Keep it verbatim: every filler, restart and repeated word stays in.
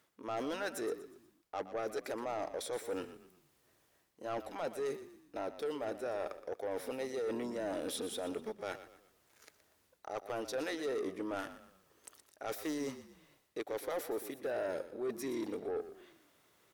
maame no de aboade kama osofo no yankomade na tormade a okonfo no ye enunya nsunsuando papa akwancha no ye edwuma afi ekwafafo fida wodi no bo